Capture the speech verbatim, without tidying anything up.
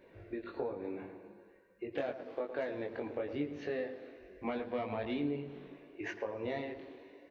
Бетховена. Итак, вокальная композиция «Мольба Марины» исполняет